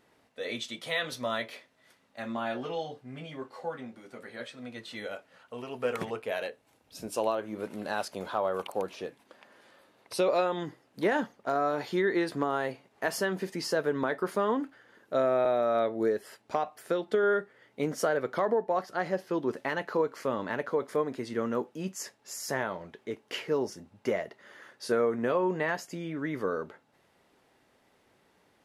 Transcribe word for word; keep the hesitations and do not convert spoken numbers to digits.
the H D Cams mic, and my little mini recording booth over here. Actually, let me get you a, a little better look at it, since a lot of you have been asking how I record shit. So, um, yeah, uh, here is my S M fifty-seven microphone uh, with pop filter inside of a cardboard box I have filled with anechoic foam. Anechoic foam, in case you don't know, eats sound. It kills it dead. So no nasty reverb.